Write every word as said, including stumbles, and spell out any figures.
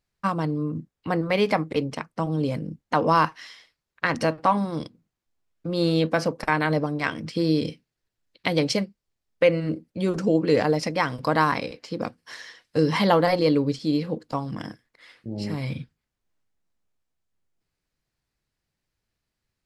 ว่ามันมันไม่ได้จำเป็นจะต้องเรียนแต่ว่าอาจจะต้องมีประสบการณ์อะไรบางอย่างที่อ่ะอย่างเช่นเป็น YouTube หรืออะไรสักอย่างก็ได้ที่แบบเออให้เราได้เรียนรู้วิธีที่ถูกต้องมาอืใช่ม